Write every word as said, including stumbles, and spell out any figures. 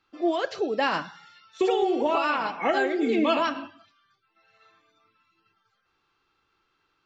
国土的中华儿女吗？